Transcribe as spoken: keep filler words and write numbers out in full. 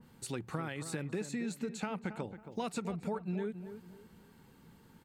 Price, and this is The Topical. Lots of important news.